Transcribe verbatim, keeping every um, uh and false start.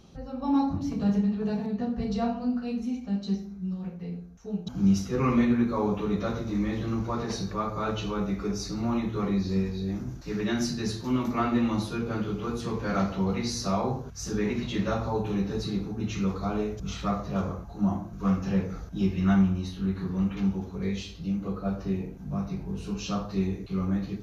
Rezolvăm acum situația, pentru că dacă ne uităm pe geam, încă există acest nor de fum. Ministerul Mediului, ca autoritate din mediu, nu poate să facă altceva decât să monitorizeze, evident să despună un plan de măsuri pentru toți operatorii sau să verifice dacă autoritățile publice locale își fac treaba. Acum, vă întreb, e vina ministrului că vântul în București, din păcate, bate cu sub șapte kilometri